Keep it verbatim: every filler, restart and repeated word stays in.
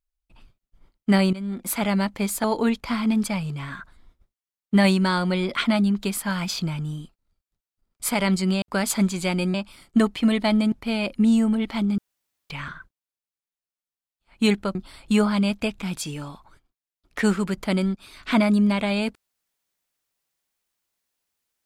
너희는 사람 앞에서 옳다 하는 자이나 너희 마음을 하나님께서 아시나니 사람 중에 과 선지자는 높임을 받는 패 미움을 받는다. 율법 요한의 때까지요. 그 후부터는 하나님 나라의